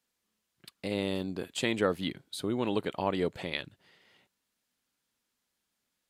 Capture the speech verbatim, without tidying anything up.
and change our view. So we want to look at audio pan.